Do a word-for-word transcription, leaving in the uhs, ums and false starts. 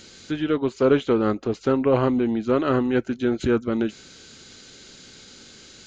خارجی را گسترش دادند تا سن را هم به میزان اهمیت جنسیت و نژاد